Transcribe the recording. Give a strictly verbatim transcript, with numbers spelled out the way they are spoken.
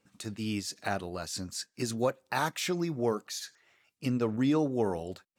to these adolescents is what actually works in the real world